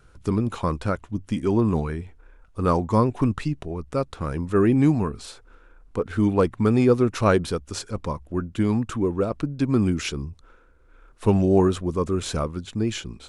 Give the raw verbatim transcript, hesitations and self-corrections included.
them in contact with the Illinois and Algonquin people at that time very numerous, but who, like many other tribes at this epoch, were doomed to a rapid diminution from wars with other savage nations.